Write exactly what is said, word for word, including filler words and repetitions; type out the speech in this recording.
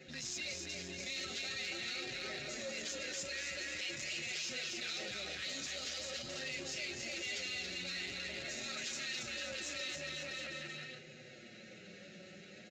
The shit, man, I'm like, it's the side, they take that shit, y'all. I used to hustle for them chicks, take that shit, like, all the time, all the time.